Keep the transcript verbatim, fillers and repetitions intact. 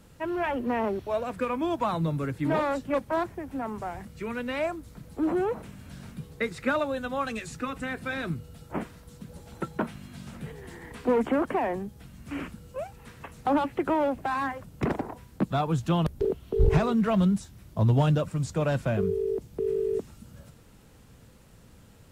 I'm right now. Well, I've got a mobile number if you no, want. No, it's your boss's number. Do you want a name? Mm-hmm. It's Galloway in the morning at Scott F M. You're joking. I'll have to go. Bye. That was Donna. Helen Drummond on the wind-up from Scott F M.